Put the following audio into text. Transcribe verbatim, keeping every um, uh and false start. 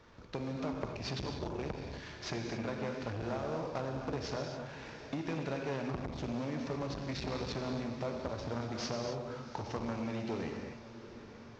Tomen etapa que si esto ocurre, se tendrá que dar traslado a la empresa y tendrá que además su nuevo informe de servicio de evaluación ambiental para ser analizado conforme al mérito de ello.